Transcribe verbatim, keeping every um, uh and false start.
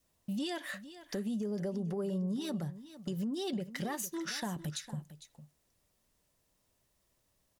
Вверх то видела голубое небо и в небе красную шапочку.